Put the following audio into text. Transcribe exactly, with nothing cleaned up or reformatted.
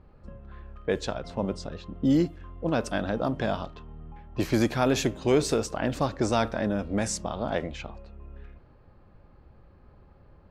welcher als Formelzeichen I und als Einheit Ampere hat. Die physikalische Größe ist einfach gesagt eine messbare Eigenschaft.